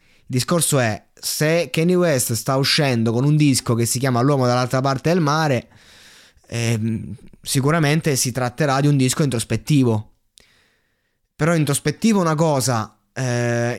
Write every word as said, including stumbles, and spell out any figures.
Il discorso è, se Kanye West sta uscendo con un disco che si chiama L'uomo dall'altra parte del mare, eh, sicuramente si tratterà di un disco introspettivo. Però introspettivo è una cosa, eh,